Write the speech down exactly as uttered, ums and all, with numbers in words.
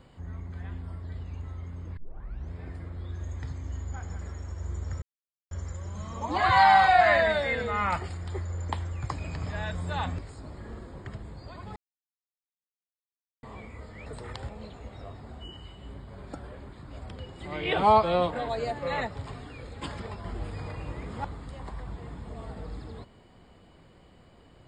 Bra Jeppe!